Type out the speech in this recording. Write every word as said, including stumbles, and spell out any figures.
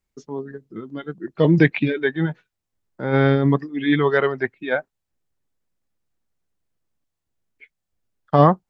समझ गया, मैंने कम देखी है लेकिन अ, मतलब रील वगैरह में देखी है। हाँ।